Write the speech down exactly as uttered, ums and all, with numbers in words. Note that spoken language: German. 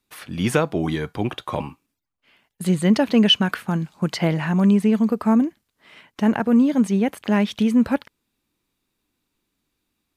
lisa boje punkt com. Sie sind auf den Geschmack von Hotelharmonisierung gekommen? Dann abonnieren Sie jetzt gleich diesen Podcast.